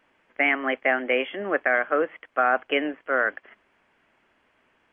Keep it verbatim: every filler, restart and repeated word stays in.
Family Foundation with our host, Bob Ginsberg.